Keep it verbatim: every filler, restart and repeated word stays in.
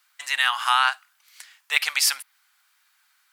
now hot. There can be some